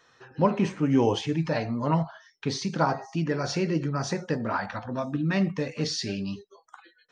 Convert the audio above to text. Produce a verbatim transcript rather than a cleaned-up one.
Molti studiosi ritengono che si tratti della sede di una setta ebraica, probabilmente Esseni.